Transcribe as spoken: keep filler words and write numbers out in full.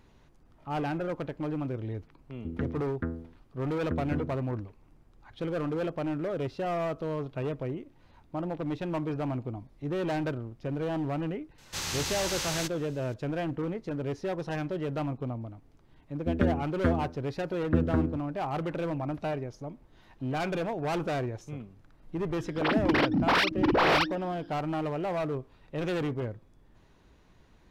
ఆ ల్యాండర్ ఒక టెక్నాలజీ మన దగ్గర లేదు. ఇప్పుడు రెండు వేల పన్నెండు పదమూడులో యాక్చువల్గా రెండు వేల పన్నెండులో రష్యాతో టైఅప్ అయ్యి మనం ఒక మిషన్ పంపిద్దాం అనుకున్నాం. ఇదే ల్యాండర్ చంద్రయాన్ వన్ని రష్యా ఒక సహాయంతో చేద్దాం, చంద్రయాన్ టూని చంద్ర రష్యా ఒక సహాయంతో చేద్దాం అనుకున్నాం మనం. ఎందుకంటే అందులో ఆ రష్యాతో ఏం చేద్దాం అనుకున్నాం అంటే ఆర్బిటర్ ఏమో మనం తయారు చేస్తాం, ల్యాండర్ ఏమో వాళ్ళు తయారు చేస్తాం. ఇది బేసికల్గా కాకపోతే అనుకున్న కారణాల వల్ల వాళ్ళు వెనక జరిగిపోయారు.